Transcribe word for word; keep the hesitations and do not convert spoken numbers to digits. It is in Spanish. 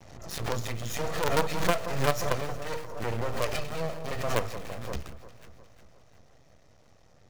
Su constitución geológica es básicamente de roca ígnea metamórfica.